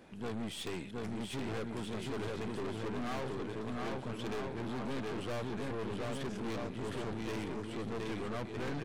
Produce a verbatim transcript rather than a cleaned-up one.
dois mil e seis, medido de recurso na folha tribunal, o conselheiro presidente, os autos foram distribuídos por sorteio no Tribunal Pleno